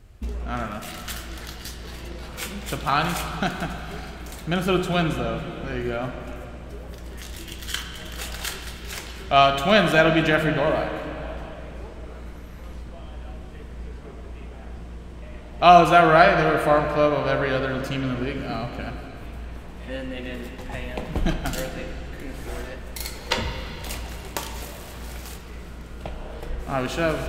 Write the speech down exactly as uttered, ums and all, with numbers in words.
I don't know. Tapani? Minnesota Twins, though. There you go. Uh, Twins, that'll be Jeffrey Dorlack. Oh, is that right? They were a farm club of every other team in the league? Oh, okay. And they didn't pay him, or they couldn't afford it. Oh, we should have